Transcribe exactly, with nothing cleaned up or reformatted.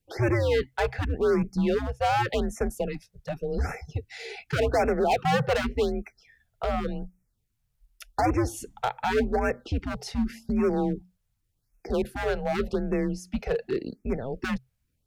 couldn't, I couldn't really deal with that, and since then I've definitely like, kind of gotten over that part, but I think, um, I just, I, I want people to feel cared for and loved, and there's, because, you know, there's